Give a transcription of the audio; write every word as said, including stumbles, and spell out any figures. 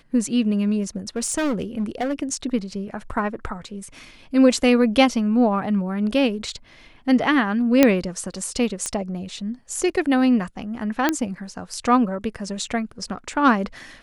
whose evening amusements were solely in the elegant stupidity of private parties, in which they were getting more and more engaged, and Anne, wearied of such a state of stagnation, sick of knowing nothing, and fancying herself stronger because her strength was not tried,